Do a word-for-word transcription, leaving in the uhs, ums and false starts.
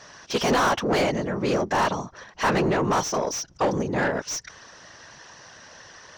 He cannot win in a real battle, having no muscles, only nerves.